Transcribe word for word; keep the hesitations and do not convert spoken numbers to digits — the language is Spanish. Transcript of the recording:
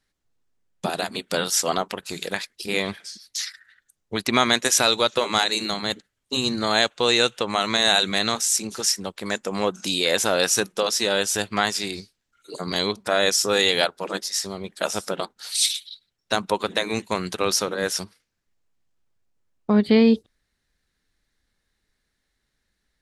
para mi persona, porque vieras que últimamente salgo a tomar y no me, y no he podido tomarme al menos cinco, sino que me tomo diez, a veces dos y a veces más, y no me gusta eso de llegar borrachísimo a mi casa, pero tampoco tengo un control sobre eso. Oye,